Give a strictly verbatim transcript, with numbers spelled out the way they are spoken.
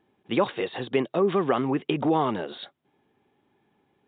The office has been overrun with iguanas.